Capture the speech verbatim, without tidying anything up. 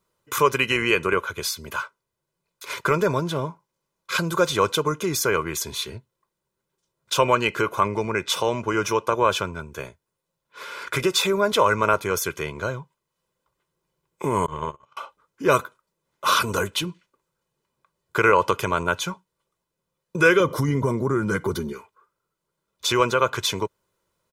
풀어드리기 위해 노력하겠습니다. 그런데 먼저 한두 가지 여쭤볼 게 있어요, 윌슨 씨. 점원이 그 광고문을 처음 보여주었다고 하셨는데 그게 채용한 지 얼마나 되었을 때인가요? 어, 약 한 달쯤? 그를 어떻게 만났죠? 내가 구인 광고를 냈거든요. 지원자가 그 친구